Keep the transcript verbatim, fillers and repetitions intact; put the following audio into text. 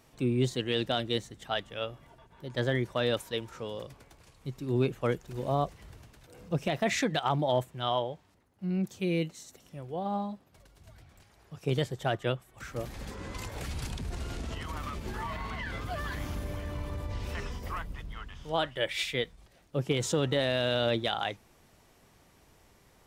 to use the railgun against the charger. It doesn't require a flamethrower. Need to wait for it to go up. Okay, I can shoot the armor off now. Okay, this is taking a while. Okay, that's a charger for sure. What the shit? Okay, so the yeah, I